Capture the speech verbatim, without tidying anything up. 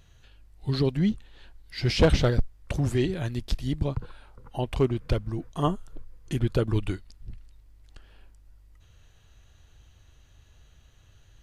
Aujourd'hui, je cherche à trouver un équilibre entre le tableau un et le tableau deux.